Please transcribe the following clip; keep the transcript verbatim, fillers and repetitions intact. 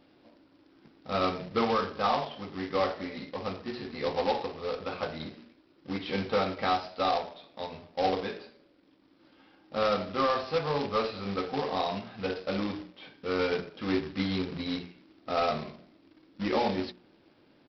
Um, there were doubts with regard to the authenticity of a lot of the, the hadith, which in turn cast doubt on all of it. Uh, there are several verses in the Quran that allude uh, to it being the, um, the only